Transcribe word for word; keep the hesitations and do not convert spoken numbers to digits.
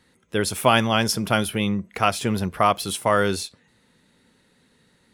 there's a fine line sometimes between costumes and props as far as